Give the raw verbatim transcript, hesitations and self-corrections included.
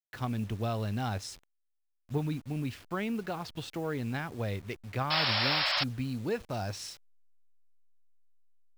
come and dwell in us. When we when we frame the gospel story in that way, that God wants to be with us,